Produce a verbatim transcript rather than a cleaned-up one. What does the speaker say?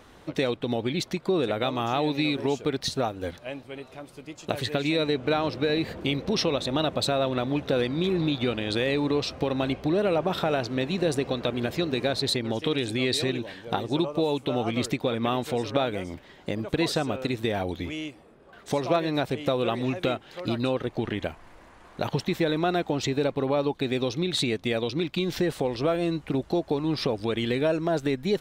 automovilístico de la gama Audi Rupert Stadler. La Fiscalía de Braunschweig impuso la semana pasada una multa de mil millones de euros por manipular a la baja las medidas de contaminación de gases en motores diésel al grupo automovilístico alemán Volkswagen, empresa matriz de Audi. Volkswagen ha aceptado la multa y no recurrirá. La justicia alemana considera probado que de dos mil siete a dos mil quince Volkswagen trucó con un software ilegal más de diez